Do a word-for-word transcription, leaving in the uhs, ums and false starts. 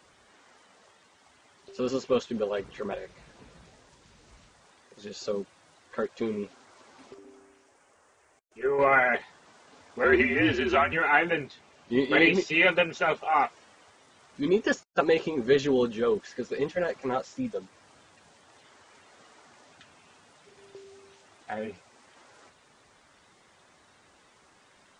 So this is supposed to be like dramatic. It's just so cartoony. You are... Where he is is on your island. You, but he sealed himself off. You need to stop making visual jokes, because the internet cannot see them. I...